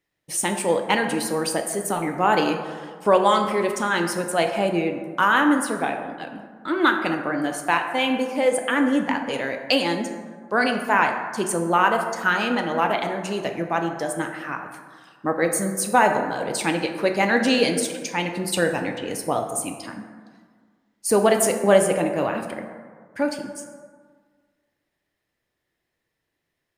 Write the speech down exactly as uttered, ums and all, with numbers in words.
central energy source that sits on your body for a long period of time. So it's like, hey, dude, I'm in survival mode. I'm not going to burn this fat thing because I need that later. And burning fat takes a lot of time and a lot of energy that your body does not have. Remember, it's in survival mode. It's trying to get quick energy and trying to conserve energy as well at the same time. So what is it, what is it going to go after? Proteins.